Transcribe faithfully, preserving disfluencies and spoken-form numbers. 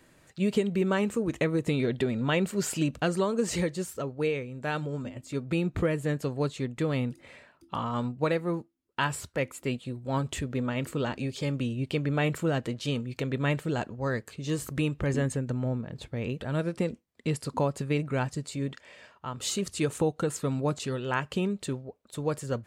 You can be mindful with everything you're doing. Mindful sleep, as long as you're just aware in that moment, you're being present of what you're doing, um, whatever aspects that you want to be mindful at, you can be. You can be mindful at the gym. You can be mindful at work. Just being present in the moment, right? Another thing is to cultivate gratitude. Um, shift your focus from what you're lacking to to what is a